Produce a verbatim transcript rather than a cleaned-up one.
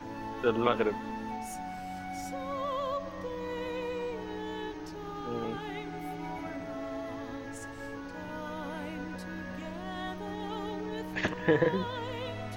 المغرب.